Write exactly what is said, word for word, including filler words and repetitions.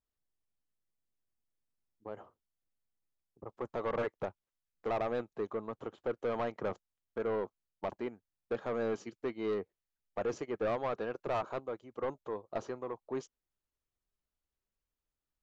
Bueno, respuesta correcta, claramente, con nuestro experto de Minecraft. Pero, Martín, déjame decirte que parece que te vamos a tener trabajando aquí pronto, haciendo los quiz.